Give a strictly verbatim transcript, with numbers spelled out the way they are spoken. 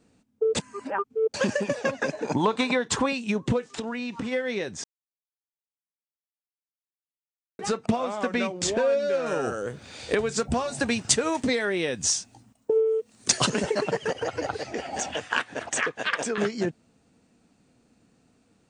Look at your tweet. You put three periods. It's supposed oh, to be no two. Wonder. It was supposed to be two periods. Delete your.